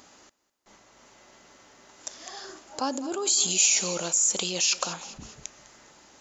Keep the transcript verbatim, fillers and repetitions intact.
подбрось еще раз решка